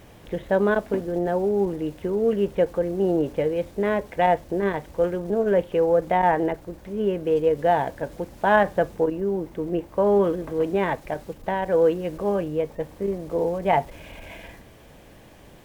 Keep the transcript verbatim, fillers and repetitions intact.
сама пойду на вулицю, вулиця Кольмініця, весна красна, сколыхнулася вода на кутрі берега, как у Спаса поют, у Миколы звонят, как у старого Егорья часы говорят.